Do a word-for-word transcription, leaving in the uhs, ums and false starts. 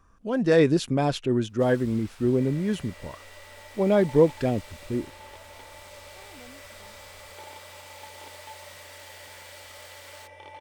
One day, this master was driving me through an amusement park when I broke down completely.